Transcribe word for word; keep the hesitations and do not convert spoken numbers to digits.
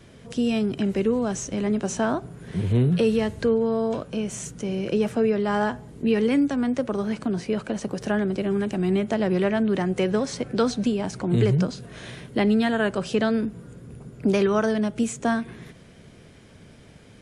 Aquí en, en Perú el año pasado, uh-huh. ella tuvo, este, ella fue violada violentamente por dos desconocidos que la secuestraron, la metieron en una camioneta, la violaron durante doce, dos días completos. Uh-huh. La niña la recogieron del borde de una pista.